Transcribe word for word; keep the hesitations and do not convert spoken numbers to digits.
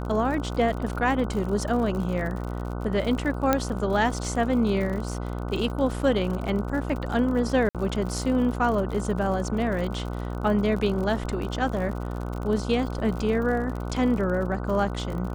A large debt of gratitude was owing here, for the intercourse of the last seven years, the equal footing and perfect unreserve which had soon followed Isabella's marriage, on their being left to each other, was yet a dearer, tenderer recollection.